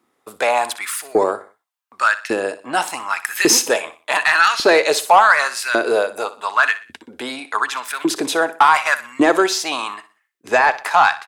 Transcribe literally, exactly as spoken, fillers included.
of bands before, but uh, nothing like this thing. And, and I'll say, as far as uh, the, the, the Let It Be original film is concerned, I have never seen that cut